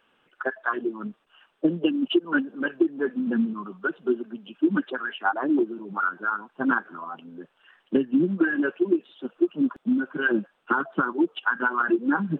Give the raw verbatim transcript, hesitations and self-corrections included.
ቀጣይ ሊሆን እንደሚችል መደንገግ እንደሚኖርበት በዝግጅቱ መጨረሻ ላይ ወይዘሮ መዓዛ ተናግረዋል። ለዚህም በዕለቱ የተሰጡት ምክረ ሀሳቦች አዳባሪና